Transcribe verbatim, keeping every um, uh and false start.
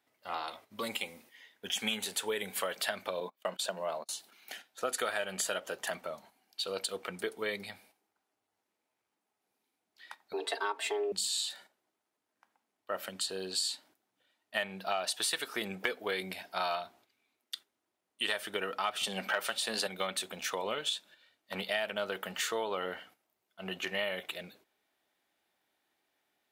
uh, blinking, which means it's waiting for a tempo from somewhere else. So let's go ahead and set up that tempo. So let's open Bitwig. Go to Options, Preferences, and uh, specifically in Bitwig, uh, you'd have to go to Options and Preferences and go into Controllers, and you add another controller under Generic, and